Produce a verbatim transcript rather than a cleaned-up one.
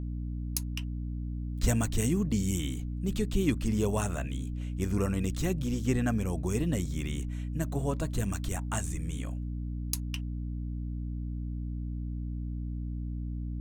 Kĩama kĩa U D A nĩkĩo kĩiyũkirie wathani gĩthurano-inĩ kĩa ngiri igĩrĩ na mĩrongo ĩrĩ na igĩrĩ na kũhota kĩama kĩa Azimio.